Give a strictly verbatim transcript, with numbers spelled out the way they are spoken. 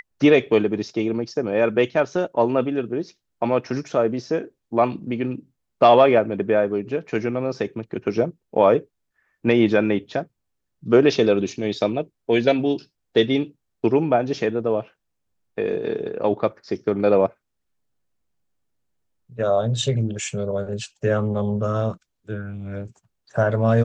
direkt böyle bir riske girmek istemiyor. Eğer bekarsa alınabilir bir risk. Ama çocuk sahibi ise lan bir gün dava gelmedi bir ay boyunca. Çocuğuna nasıl ekmek götüreceğim o ay? Ne yiyeceksin, ne içeceksin? Böyle şeyleri düşünüyor insanlar. O yüzden bu dediğin durum bence şeyde de var. Ee, avukatlık sektöründe de var. Ya aynı şekilde düşünüyorum. Hani ciddi anlamda e, sermaye